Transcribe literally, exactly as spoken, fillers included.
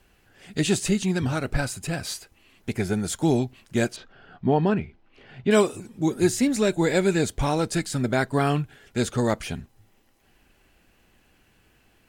It's just teaching them how to pass the test, because then the school gets more money. You know, it seems like wherever there's politics in the background, there's corruption.